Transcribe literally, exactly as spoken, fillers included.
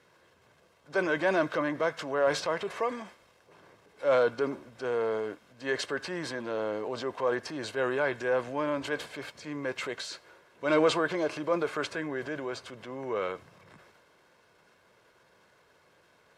then again, I'm coming back to where I started from. Uh, the, the, the expertise in uh, audio quality is very high. They have one hundred fifty metrics. When I was working at Libon, the first thing we did was to do uh,